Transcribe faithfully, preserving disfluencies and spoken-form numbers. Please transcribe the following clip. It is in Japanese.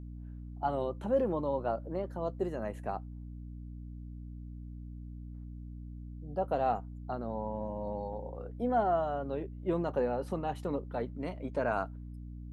あの、食べるものがね、変わってるじゃないですか。だから、あの、今の世の中ではそんな人のがいね、いたら